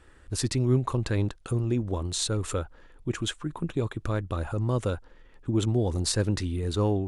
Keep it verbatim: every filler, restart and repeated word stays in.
The sitting room contained only one sofa, which was frequently occupied by her mother, who was more than seventy years old.